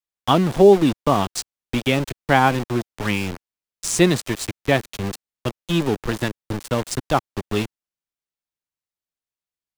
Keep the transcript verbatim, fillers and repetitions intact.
Unholy thoughts began to crowd into his brain. Sinister suggestions of evil presented themselves seductively.